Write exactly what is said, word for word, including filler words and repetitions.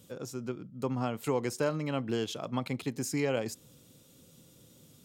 alltså, de, de här frågeställningarna blir så, man kan kritisera